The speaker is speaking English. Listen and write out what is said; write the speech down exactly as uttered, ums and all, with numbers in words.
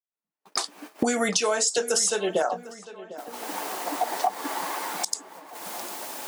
We rejoiced at the citadel.